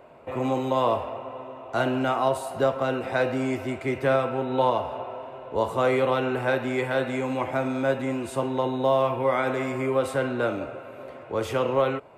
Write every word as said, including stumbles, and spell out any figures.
الله أن أصدق الحديث كتاب الله وخير الهدي هدي محمد صلى الله عليه وسلم وشر